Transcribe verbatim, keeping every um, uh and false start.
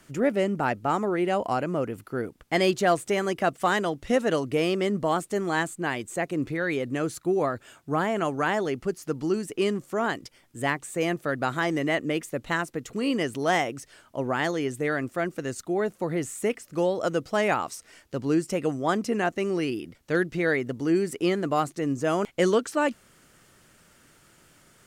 driven by Bomarito Automotive Group. N H L Stanley Cup Final pivotal game in Boston last night. Second period, no score. Ryan O'Reilly puts the Blues in front. Zach Sanford behind the net makes the pass between his legs. O'Reilly is there in front for the score for his sixth goal of the playoffs. The Blues take a one to nothing lead. Third period, the Blues in the Boston zone. It looks like